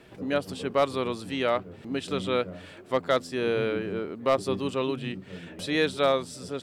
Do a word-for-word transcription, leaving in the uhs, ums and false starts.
Miasto się bardzo rozwija. Myślę, że w wakacje bardzo dużo ludzi przyjeżdża ze